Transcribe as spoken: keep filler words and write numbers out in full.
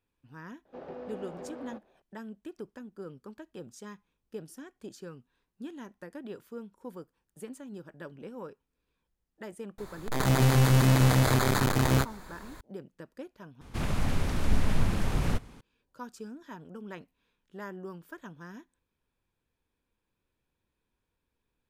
hóa, lực lượng chức năng đang tiếp tục tăng cường công tác kiểm tra, kiểm soát thị trường, nhất là tại các địa phương, khu vực diễn ra nhiều hoạt động lễ hội. Đại diện Cục Quản lý kho bãi, điểm tập kết hàng hóa, kho chứa hàng đông lạnh là luồng phát hàng hóa,